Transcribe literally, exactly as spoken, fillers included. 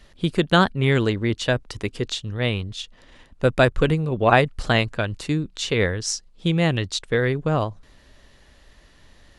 He could not nearly reach up to the kitchen range, but by putting a wide plank on two chairs, he managed very well.